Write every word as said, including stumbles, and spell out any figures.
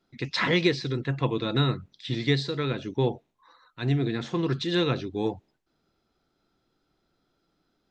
이렇게 잘게 썰은 대파보다는 길게 썰어가지고 아니면 그냥 손으로 찢어가지고